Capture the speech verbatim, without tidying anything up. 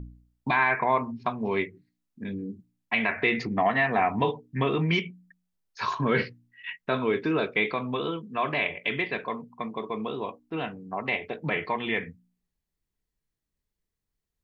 ba con, xong rồi ừ, anh đặt tên chúng nó nhá là mốc mỡ mít. Xong rồi xong rồi tức là cái con mỡ nó đẻ, em biết là con con con con mỡ rồi, tức là nó đẻ tận bảy con liền.